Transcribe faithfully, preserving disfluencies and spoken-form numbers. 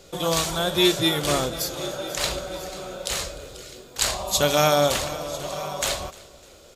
ندیدیمت چقدر